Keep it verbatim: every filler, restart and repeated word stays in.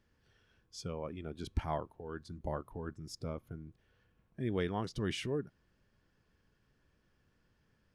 So, you know, just power cords and bar cords and stuff. And anyway, long story short,